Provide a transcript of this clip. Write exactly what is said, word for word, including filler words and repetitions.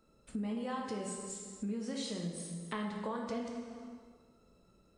Many artists, musicians, and content